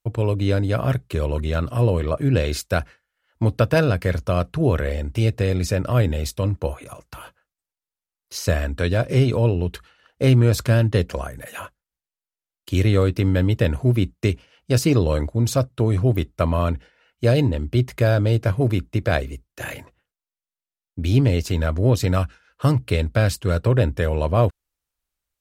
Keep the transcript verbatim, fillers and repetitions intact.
antropologian ja arkeologian aloilla yleistä, mutta tällä kertaa tuoreen tieteellisen aineiston pohjalta. Sääntöjä ei ollut, ei myöskään deadlineja. Kirjoitimme miten huvitti ja silloin kun sattui huvittamaan, ja ennen pitkää meitä huvitti päivittäin. Viimeisinä vuosina hankkeen päästyä todenteolla vauhtiin